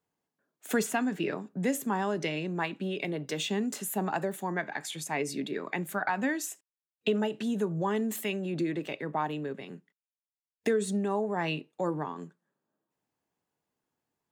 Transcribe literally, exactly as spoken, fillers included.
For some of you, this mile a day might be in addition to some other form of exercise you do. And for others, it might be the one thing you do to get your body moving. There's no right or wrong.